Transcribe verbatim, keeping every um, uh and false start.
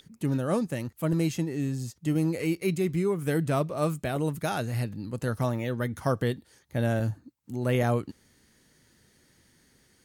doing their own thing. Funimation is doing a, a debut of their dub of Battle of Gods. They had what they're calling a red carpet kind of layout.